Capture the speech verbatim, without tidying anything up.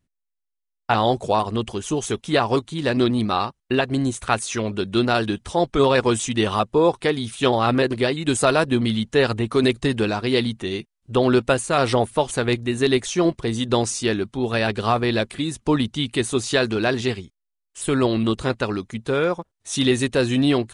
À en croire notre source qui a requis l'anonymat, l'administration de Donald Trump aurait reçu des rapports qualifiant Ahmed Gaïd Salah de militaire déconnecté de la réalité, dont le passage en force avec des élections présidentielles pourrait aggraver la crise politique et sociale de l'Algérie. Selon notre interlocuteur, si les États-Unis ont